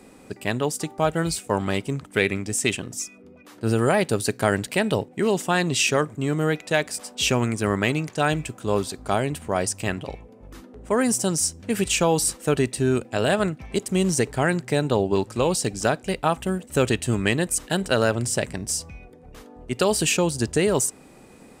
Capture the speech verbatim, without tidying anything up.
the candlestick patterns for making trading decisions. To the right of the current candle, you will find a short numeric text showing the remaining time to close the current price candle. For instance, if it shows thirty-two eleven, it means the current candle will close exactly after thirty-two minutes and eleven seconds. It also shows details